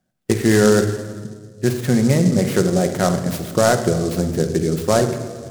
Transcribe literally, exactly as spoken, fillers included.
If you're just tuning in, make sure to like, comment, and subscribe to those links that videos like.